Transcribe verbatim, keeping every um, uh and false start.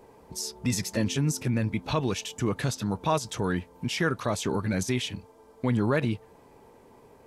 These extensions can then be published to a custom repository and shared across your organization. When you're ready,